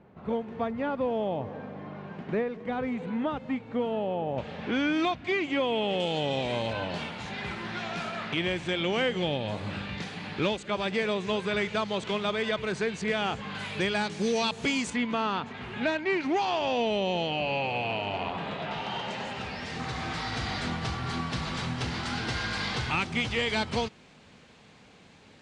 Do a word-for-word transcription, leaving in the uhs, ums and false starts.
Acompañado del carismático Loquillo. Y desde luego, los caballeros nos deleitamos con la bella presencia de la guapísima Nani Raw. Aquí llega con